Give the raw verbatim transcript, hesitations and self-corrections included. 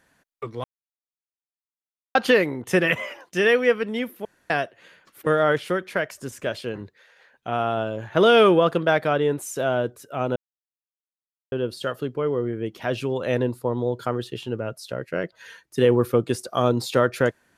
Watching today. Today we have a new format for our short treks discussion. Uh, hello, welcome back, audience, uh, on a episode of Starfleet Boy, where we have a casual and informal conversation about Star Trek. Today we're focused on Star Trek